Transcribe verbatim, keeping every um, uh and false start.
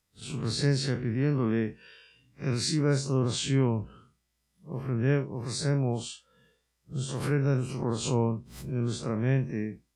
su presencia, pidiéndole que reciba esta oración. Ofrecemos nuestra ofrenda de nuestro corazón, de nuestra mente,